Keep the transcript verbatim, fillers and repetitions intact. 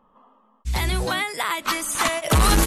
And it went like this, say, ooh.